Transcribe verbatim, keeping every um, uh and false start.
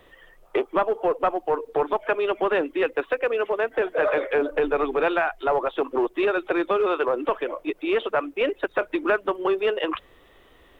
eh, vamos por vamos por, por dos caminos potentes, y el tercer camino potente es el, el, el, el de recuperar la, la vocación productiva del territorio desde los endógenos, y, y eso también se está articulando muy bien en